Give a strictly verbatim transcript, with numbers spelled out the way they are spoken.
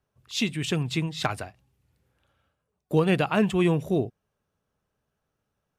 戏剧圣经下载。国内的安卓用户